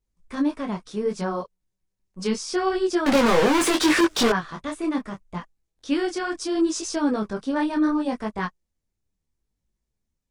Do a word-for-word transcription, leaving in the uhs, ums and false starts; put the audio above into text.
かめから休場。じゅっ勝以上での大関復帰は果たせなかった。休場中に師匠の常盤山親方。